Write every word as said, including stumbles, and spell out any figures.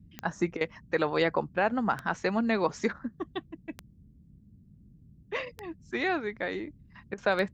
Así que te lo voy a comprar nomás, hacemos negocio. Sí, así que ahí, esa vez